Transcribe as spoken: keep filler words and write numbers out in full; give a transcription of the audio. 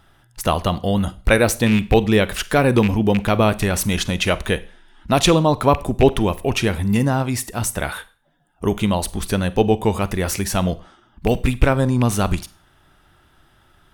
Stál tam on, prerastený podliak v škaredom hrubom kabáte a smiešnej čiapke. Na čele mal kvapku potu a v očiach nenávisť a strach. Ruky mal spustené po bokoch a triasli sa mu. Bol pripravený ma zabiť.